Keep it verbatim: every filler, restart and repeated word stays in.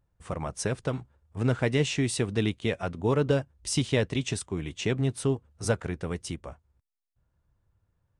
фармацевтом в находящуюся вдалеке от города психиатрическую лечебницу закрытого типа.